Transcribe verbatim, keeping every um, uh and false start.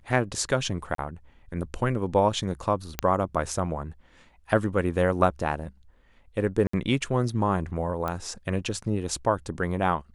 had a discussion crowd, and the point of abolishing the clubs was brought up by someone. Everybody there leapt at it. It had been in each one's mind, more or less, and it just needed a spark to bring it out.